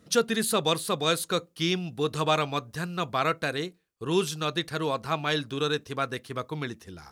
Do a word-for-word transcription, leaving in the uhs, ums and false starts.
ପଞ୍ଚତିରିଶ ବର୍ଷ ବୟସ୍କ କିମ୍ ବୁଧବାର ମଧ୍ୟାହ୍ନ ବାରଟାରେ ରୁଜ୍ ନଦୀଠାରୁ ଅଧା ମାଇଲ ଦୂରରେ ଥିବା ଦେଖିବାକୁ ମିଳିଥିଲା।